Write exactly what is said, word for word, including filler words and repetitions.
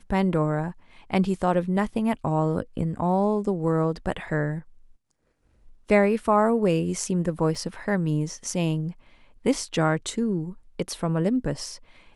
Pandora, and he thought of nothing at all in all the world but her. Very far away seemed the voice of Hermes, saying, "This jar, too, it's from Olympus.